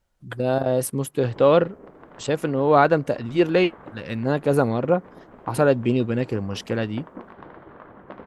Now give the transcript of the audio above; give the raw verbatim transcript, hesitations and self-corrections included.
ده اسمه استهتار. شايف ان هو عدم تقدير ليا، لان انا كذا مره حصلت بيني وبينك المشكله دي،